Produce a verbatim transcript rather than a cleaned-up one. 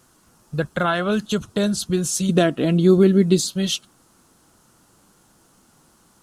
The tribal chieftains will see that and you will be dismissed.